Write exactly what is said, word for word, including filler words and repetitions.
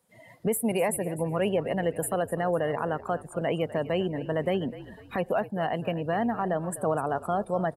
باسم رئاسة الجمهورية بأن الاتصال تناول العلاقات الثنائية بين البلدين، حيث أثنى الجانبان على مستوى العلاقات وما